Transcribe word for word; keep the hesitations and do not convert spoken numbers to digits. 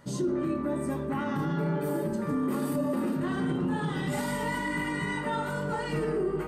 should be reserved. I'm over you.